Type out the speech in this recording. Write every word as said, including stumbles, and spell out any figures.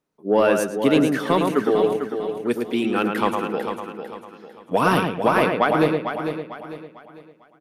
was getting comfortable with being uncomfortable. Why? Why? Why do they?